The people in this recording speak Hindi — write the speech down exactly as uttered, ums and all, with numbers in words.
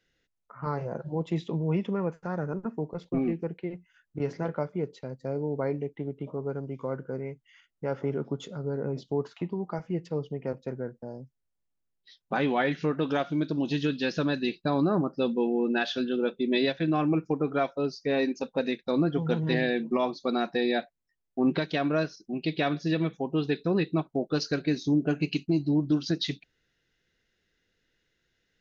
हाँ यार, वो चीज तो वही तो मैं बता रहा था ना, फोकस को हम्म। लेकर के डी एस एल आर काफी अच्छा है। चाहे वो वाइल्ड एक्टिविटी को अगर हम रिकॉर्ड करें या फिर कुछ अगर स्पोर्ट्स की, तो वो काफी अच्छा उसमें कैप्चर करता है। भाई वाइल्ड फोटोग्राफी में तो मुझे जो जैसा मैं देखता हूँ ना, मतलब वो नेशनल ज्योग्राफी में या फिर नॉर्मल फोटोग्राफर्स का इन सब का देखता हूँ ना, जो हम्म हम्म, करते हम्म। हैं ब्लॉग्स बनाते हैं, या उनका कैमरा, उनके कैमरे से जब मैं फोटोज देखता हूँ ना, इतना फोकस करके जूम करके कितनी दूर दूर से छिप